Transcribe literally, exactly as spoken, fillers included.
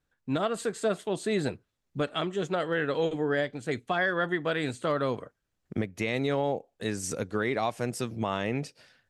Not a successful season, but I'm just not ready to overreact and say fire everybody and start over. McDaniel is a great offensive mind.